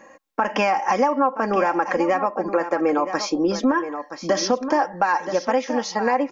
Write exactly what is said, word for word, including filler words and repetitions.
perquè allà on el panorama cridava completament al pessimisme, de sobte va i apareix un escenari